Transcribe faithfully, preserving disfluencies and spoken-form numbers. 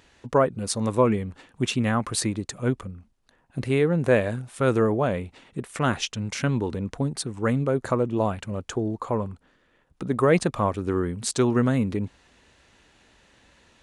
brightness on the volume, which he now proceeded to open. And here and there, further away, it flashed and trembled in points of rainbow-coloured light on a tall column. But the greater part of the room still remained in